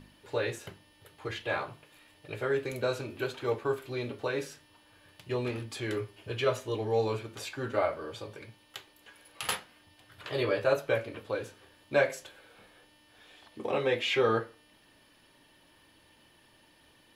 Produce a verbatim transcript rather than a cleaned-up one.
place, push down. And if everything doesn't just go perfectly into place, you'll need to adjust the little rollers with the screwdriver or something. Anyway, that's back into place. Next, you want to make sure